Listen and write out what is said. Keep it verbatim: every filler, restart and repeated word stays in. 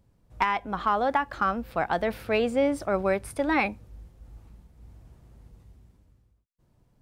at mahalo dot com for other phrases or words to learn.